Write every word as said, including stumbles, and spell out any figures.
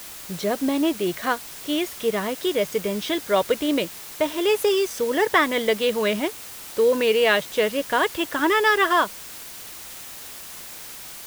जब मैंने देखा कि इस किराए की रेजिडेंशियल प्रॉपर्टी में पहले से ही सोलर पैनल लगे हुए हैं, तो मेरे आश्चर्य का ठिकाना न रहा।